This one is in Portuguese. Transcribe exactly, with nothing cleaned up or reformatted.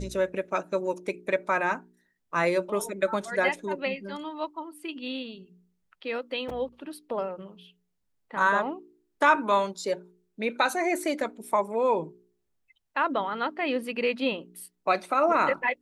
A gente vai preparar, que eu vou ter que preparar. Aí eu, pra eu Bom, saber a amor, quantidade que eu dessa vou vez comprar. eu não vou conseguir, porque eu tenho outros planos, tá Ah, bom? tá bom, tia. Me passa a receita, por favor. Tá bom, anota aí os ingredientes. Pode Você falar. vai